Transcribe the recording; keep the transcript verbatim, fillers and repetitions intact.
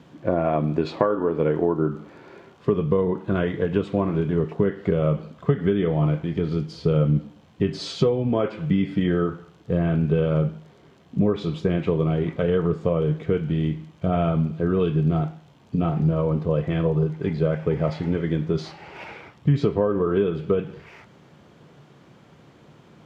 um, this hardware that I ordered for the boat, and I, I just wanted to do a quick uh, quick video on it because it's um, it's so much beefier and uh, more substantial than I, I ever thought it could be. Um, I really did not not know until I handled it exactly how significant this piece of hardware is. But